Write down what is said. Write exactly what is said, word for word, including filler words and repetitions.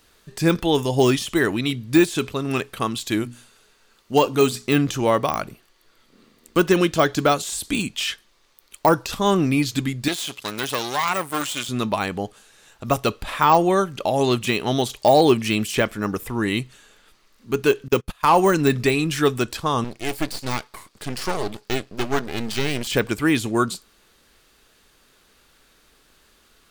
temple of the Holy Spirit. We need discipline when it comes to what goes into our body. But then we talked about speech. Our tongue needs to be disciplined. There's a lot of verses in the Bible about the power, all of James, almost all of James chapter number three, but the, the power and the danger of the tongue if it's not controlled. It, the word in James chapter three is the words